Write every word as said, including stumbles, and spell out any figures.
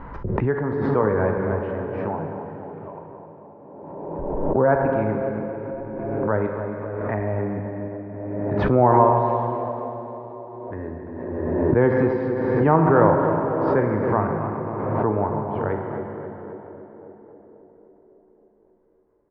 Here comes the story that I've been mentioning, Sean. We're at the game, right? And it's warm-ups. And there's this young girl sitting in front of me for warm-ups, right?